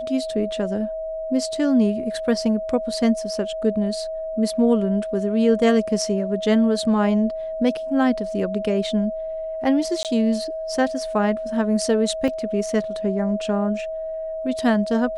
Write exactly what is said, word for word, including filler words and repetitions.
used to each other, Miss Tilney expressing a proper sense of such goodness, Miss Morland with the real delicacy of a generous mind making light of the obligation, and Missus Hughes, satisfied with having so respectably settled her young charge, returned to her